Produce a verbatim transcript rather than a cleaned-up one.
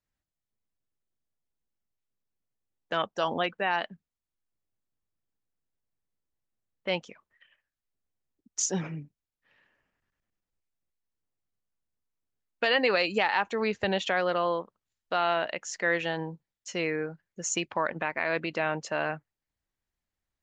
Don't don't like that. Thank you. But anyway, yeah, after we finished our little uh, excursion to the seaport and back, I would be down to